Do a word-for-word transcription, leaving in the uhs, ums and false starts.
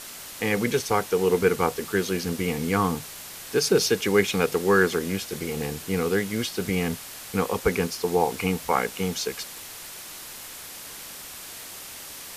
And we just talked a little bit about the Grizzlies and being young. This is a situation that the Warriors are used to being in. You know, they're used to being, you know, up against the wall. Game five, game six.